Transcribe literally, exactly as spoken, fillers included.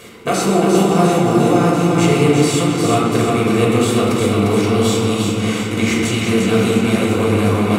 Na svou rozvážku uvádím, že jen sotva trvalým nedostatkem možností, když přijde na výběr vhodného